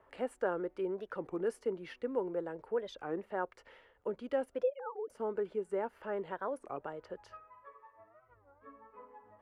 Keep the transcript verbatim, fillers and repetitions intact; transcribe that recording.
Orchester, mit denen die Komponistin die Stimmung melancholisch einfärbt und die das W D R-Ensemble hier sehr fein herausarbeitet.